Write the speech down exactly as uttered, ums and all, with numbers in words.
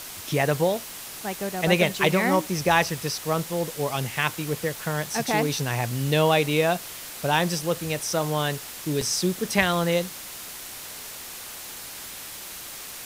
gettable. Like Odell and again, Junior? I don't know if these guys are disgruntled or unhappy with their current situation. Okay. I have no idea. But I'm just looking at someone who is super talented,